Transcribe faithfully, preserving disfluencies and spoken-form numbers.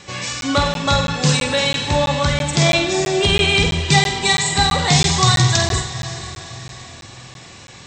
默默回味過去情誼，日日收起關進。